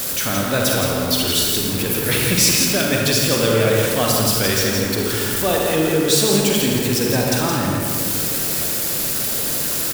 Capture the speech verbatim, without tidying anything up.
trying to, that's why the monsters didn't get the ratings. They just killed everybody. Lost in Space, anything too. But it, it was so interesting because at that time,